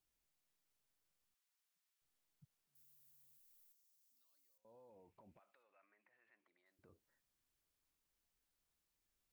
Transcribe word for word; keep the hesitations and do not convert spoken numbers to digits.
Yo comparto totalmente ese sentimiento.